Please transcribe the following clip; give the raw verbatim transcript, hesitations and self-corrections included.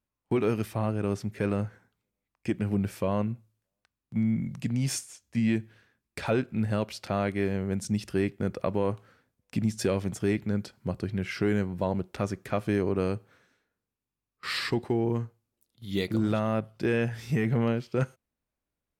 Holt eure Fahrräder aus dem Keller, geht eine Runde fahren, genießt die kalten Herbsttage, wenn es nicht regnet, aber genießt sie auch, wenn es regnet. Macht euch eine schöne warme Tasse Kaffee oder Schokolade, Jägermeister.